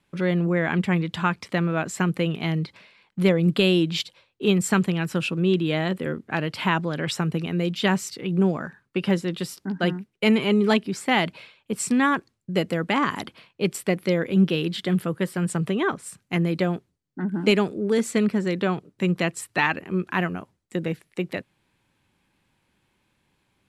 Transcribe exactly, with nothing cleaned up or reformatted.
children where I'm trying to talk to them about something and they're engaged in something on social media, they're at a tablet or something, and they just ignore because they're just uh-huh. like, and, and like you said, it's not that they're bad. It's that they're engaged and focused on something else, and they don't uh-huh. they don't listen because they don't think that's that. I don't know. Do they think that?